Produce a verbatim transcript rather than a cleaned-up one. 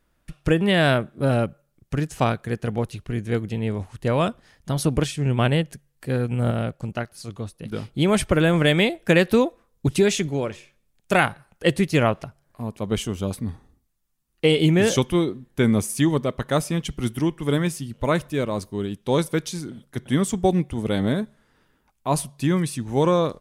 предния, преди това, където работих преди две години в хотела, там се обръща внимание на контакта с гостите. Да. И имаш определено време, където отиваш и говориш. Тра, ето и ти работа. А, това беше ужасно. Е, име... Защото те насилват, а пък аз иначе през другото време си ги правих тия разговори. И т.е. вече, като имам свободното време, аз отивам и си говоря